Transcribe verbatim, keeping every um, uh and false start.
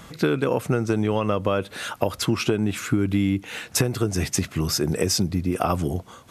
der offenen Seniorenarbeit auch zuständig für die Zentren sechzig plus in Essen, die die AWO